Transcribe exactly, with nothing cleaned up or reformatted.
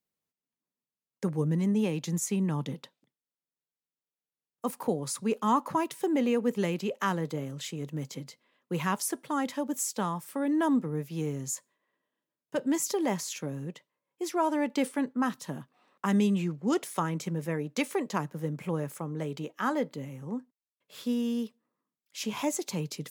The woman in the agency nodded. Of course, we are quite familiar with Lady Allerdale, she admitted. We have supplied her with staff for a number of years. But Mister Lestrade is rather a different matter. I mean, you would find him a very different type of employer from Lady Allerdale. He... She hesitated